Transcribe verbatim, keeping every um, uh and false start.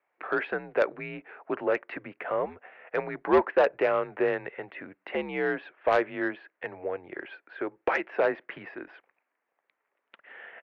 person that we would like to become, and we broke that down then into ten years, five years, and one years. So bite-sized pieces.